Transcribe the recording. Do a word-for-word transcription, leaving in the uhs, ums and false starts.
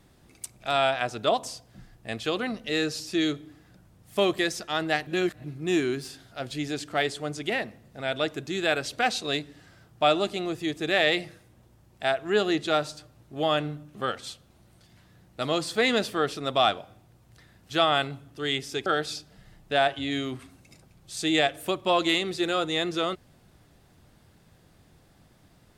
uh, as adults and children is to focus on that new news of Jesus Christ once again. And I'd like to do that especially by looking with you today at really just one verse. The most famous verse in the Bible, John three six, verse that you see at football games, you know, in the end zone.